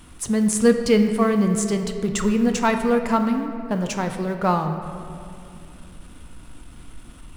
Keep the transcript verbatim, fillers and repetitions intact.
Huntsman slipped in for an instant between the Trifler coming and the Trifler gone.